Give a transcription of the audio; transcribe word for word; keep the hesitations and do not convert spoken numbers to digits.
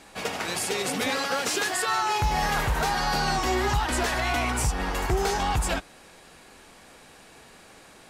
This is Mila Schütze! Oh, what a hit! What a